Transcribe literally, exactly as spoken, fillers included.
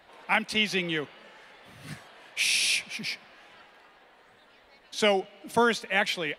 I'm teasing you. Shh, shh, shh. So first, actually,